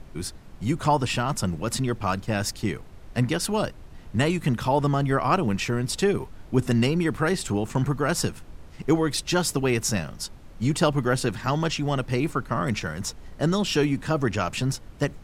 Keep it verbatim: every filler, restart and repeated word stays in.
You call the shots on what's in your podcast queue. And guess what? Now you can call them on your auto insurance too with the Name Your Price tool from Progressive. It works just the way it sounds. You tell Progressive how much you want to pay for car insurance, and they'll show you coverage options that